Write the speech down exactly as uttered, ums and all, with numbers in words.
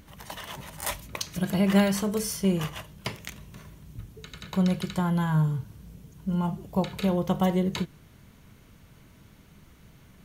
Para carregar é só você conectar na numa qualquer outro aparelho que